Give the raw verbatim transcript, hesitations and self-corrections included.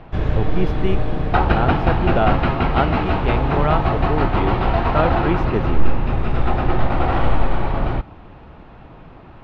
Hockey stick, লাংচাকু দা, আনকি কেংমৰা অপৰুটিও তাৰ ত্ৰিশ কেজি।